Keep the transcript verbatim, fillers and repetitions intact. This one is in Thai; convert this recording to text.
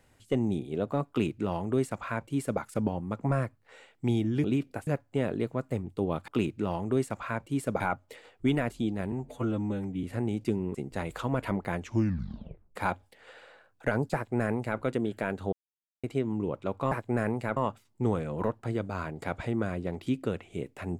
ที่จะหนีแล้วก็กรีดร้องด้วยสภาพที่สะบักสะบอมมากๆมีเลือดรีบตัดเลือดเนี่ยเรียกว่าเต็มตัวกรีดร้องด้วยสภาพที่สะบักวินาทีนั้นพลเมืองดีท่านนี้จึงตัดสินใจเข้ามาทำการช่วยเหลือครับหลังจากนั้นครับก็จะมีการโทรที่ตำรวจแล้วก็จากนั้นครับก็หน่วยรถพยาบาลครับให้มายังที่เกิดเหตุทัน